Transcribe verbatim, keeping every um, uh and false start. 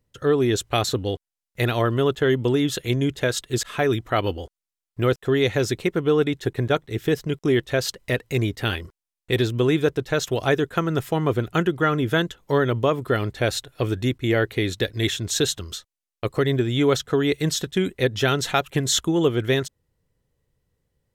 early as possible, and our military believes a new test is highly probable. North Korea has the capability to conduct a fifth nuclear test at any time. It is believed that the test will either come in the form of an underground event or an above-ground test of the D P R K's detonation systems. According to the U S Korea Institute at Johns Hopkins School of Advanced